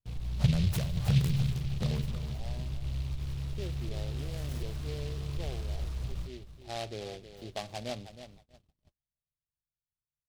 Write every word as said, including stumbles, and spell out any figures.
很难讲，很难讲为什么。确实哦，因为有些肉啊，就是它的脂肪含量含量。